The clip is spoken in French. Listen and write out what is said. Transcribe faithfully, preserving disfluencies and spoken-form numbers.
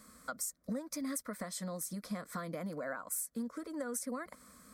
LinkedIn has professionals you can't find anywhere else, including those who aren't